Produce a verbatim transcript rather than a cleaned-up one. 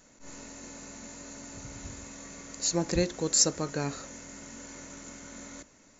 смотреть кот в сапогах